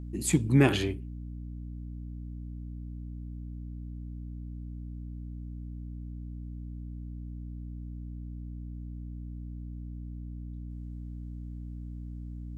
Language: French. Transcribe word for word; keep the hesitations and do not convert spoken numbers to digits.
submergé.